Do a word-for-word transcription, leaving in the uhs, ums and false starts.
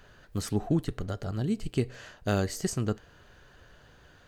на слуху, типа дата-аналитики. Естественно,